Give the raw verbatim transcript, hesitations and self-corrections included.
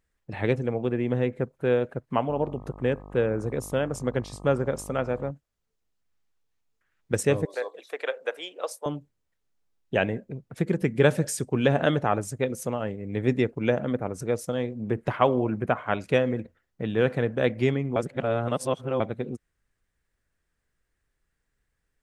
الحاجات اللي موجوده دي، ما هي كانت كانت معموله برضو بتقنيات آه، ذكاء اصطناعي، بس ما كانش اسمها ذكاء اصطناعي ساعتها. بس هي اه الفكره بالظبط. الفكره ده في اصلا، يعني فكره الجرافيكس كلها قامت على الذكاء الاصطناعي. النفيديا كلها قامت على الذكاء الاصطناعي بالتحول بتاعها الكامل، اللي كانت بقى الجيمنج، وبعد كده هنص اخره، وبعد كده